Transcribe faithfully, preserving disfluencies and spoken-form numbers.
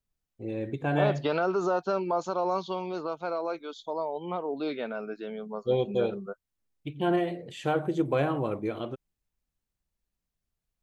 E, bir Evet, tane genelde zaten Mazhar Alanson ve Zafer Alagöz falan onlar oluyor genelde Cem Yılmaz'ın evet, evet. filmlerinde. Bir tane şarkıcı bayan var diyor.